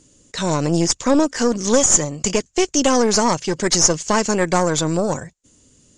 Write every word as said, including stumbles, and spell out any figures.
com and use promo code LISTEN to get fifty dollars off your purchase of five hundred dollars or more.